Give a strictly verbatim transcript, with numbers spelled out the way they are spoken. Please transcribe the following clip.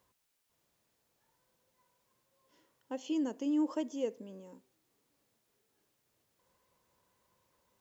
афина ты не уходи от меня